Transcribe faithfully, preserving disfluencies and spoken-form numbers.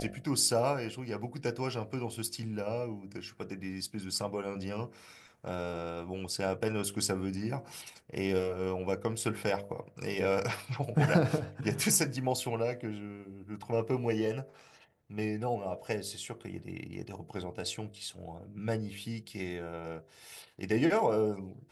C'est plutôt ça, et je trouve qu'il y a beaucoup de tatouages un peu dans ce style-là, ou de- je sais pas, des, des espèces de symboles indiens. Euh, bon, c'est à peine ce que ça veut dire, et euh, on va comme se le faire, quoi. Et euh, bon, voilà, il y a toute cette dimension-là que je, je trouve un peu moyenne. Mais non, après, c'est sûr qu'il y a des, il y a des représentations qui sont euh, magnifiques, et, euh, et d'ailleurs, euh,